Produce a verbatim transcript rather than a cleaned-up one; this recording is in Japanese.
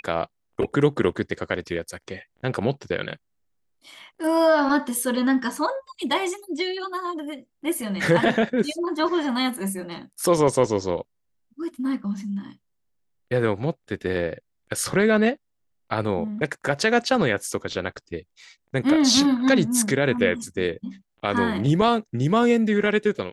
かろくろくろくって書かれてるやつだっけ？なんか持ってたよね。うわ、待って、それなんかそんなに大事な重要なあれでですよね。あれ、重要な情報じゃないやつですよね。そうそうそうそうそう。覚えてないかもしれない。いやでも持ってて、それがね、あうの、なんん。かガチャガチャのやつとかじゃなくて、なんうんかしっうんかりうんう作ん。られたありますやつで、ね。あの、はい。にまん、にまん円で売られてたの。